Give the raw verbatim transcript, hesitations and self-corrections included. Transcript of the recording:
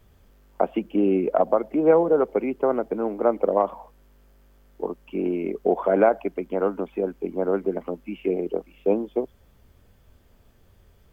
Así que a partir de ahora los periodistas van a tener un gran trabajo, porque ojalá que Peñarol no sea el Peñarol de las noticias y de los disensos,